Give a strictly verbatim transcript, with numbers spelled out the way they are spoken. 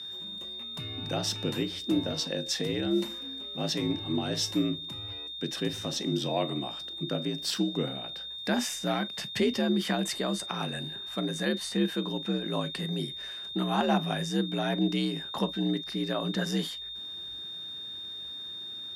Das Berichten, das Erzählen, was ihn am meisten betrifft, was ihm Sorge macht. Und da wird zugehört. Das sagt Peter Michalski aus Ahlen von der Selbsthilfegruppe Leukämie. Normalerweise bleiben die Gruppenmitglieder unter sich.